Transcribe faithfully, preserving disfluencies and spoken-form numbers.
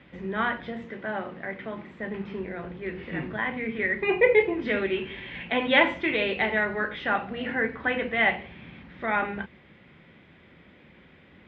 It's not just about our twelve to seventeen year old youth, and I'm glad you're here, Jody. And yesterday at our workshop, we heard quite a bit from